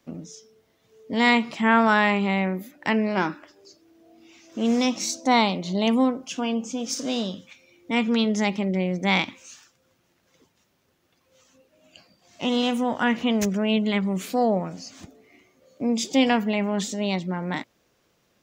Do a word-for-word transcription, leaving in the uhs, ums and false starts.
like how I have unlocked the next stage, level twenty-three. That means I can do that. A level I can breed level fours instead of level three as my max.